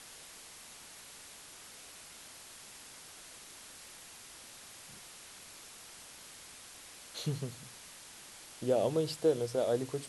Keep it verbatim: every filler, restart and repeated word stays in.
Ya ama işte mesela Ali Koç